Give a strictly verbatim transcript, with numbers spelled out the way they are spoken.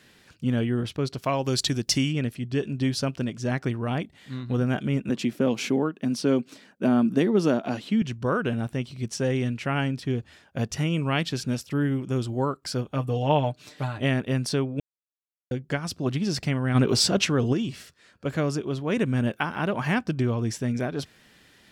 you know, you were supposed to follow those to the T, and if you didn't do something exactly right, mm-hmm. well, then that meant that you fell short. And so um, there was a, a huge burden, I think you could say, in trying to attain righteousness through those works of, of the law. Right. And, and so when the gospel of Jesus came around, it was such a relief, because it was, wait a minute, I, I don't have to do all these things. I just